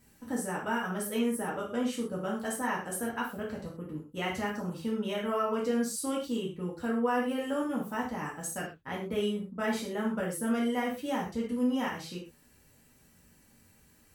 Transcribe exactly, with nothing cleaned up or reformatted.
aka zaɓa a matsayin zaɓaɓɓen shugaban ƙasa a ƙasar Afirka ta Kudu, ya taka muhimmiyar rawa wajen soke dokar wariyar launin fata a ƙasar. An dai ba shi lambar zaman lafiya ta duniya a shekarar